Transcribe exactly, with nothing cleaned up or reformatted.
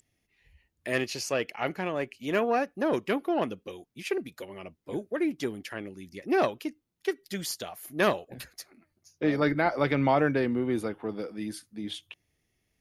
And it's just like, I'm kind of like, you know what? No, don't go on the boat. You shouldn't be going on a boat. What are you doing trying to leave the... No, get, get do stuff. No. Hey, like not like in modern day movies, like where the, these these